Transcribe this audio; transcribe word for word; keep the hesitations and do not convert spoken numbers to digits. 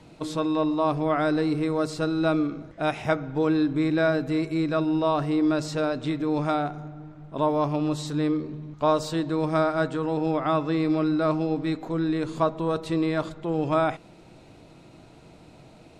صلى الله عليه وسلم: أحب البلاد إلى الله مساجدها، رواه مسلم. قاصدها أجره عظيم له بكل خطوة يخطوها.